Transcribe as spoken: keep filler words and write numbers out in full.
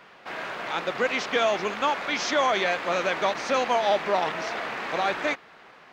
And the British girls will not be sure yet whether they've got silver or bronze, but I think